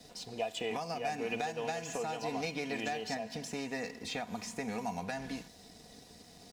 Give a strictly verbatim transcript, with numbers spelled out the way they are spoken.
Gerçi valla ben ben ben sadece ne gelir derken kimseyi de şey yapmak istemiyorum ama ben bir